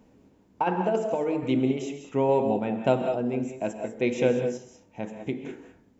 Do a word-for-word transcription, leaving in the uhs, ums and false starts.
underscoring diminished growth momentum earnings expectations have peaked